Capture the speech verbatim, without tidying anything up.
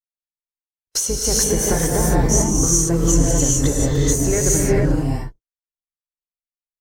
Все тексты создавались в зависимости от предмета исследования.